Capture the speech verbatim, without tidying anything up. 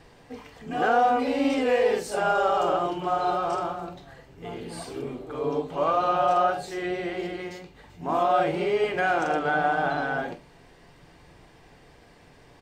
नमिरेसम्म येशूको पछि महिनालाई